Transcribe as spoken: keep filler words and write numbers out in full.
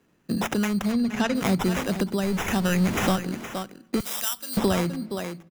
to maintain the cutting edges of the blades covering its body. This sharpens blade.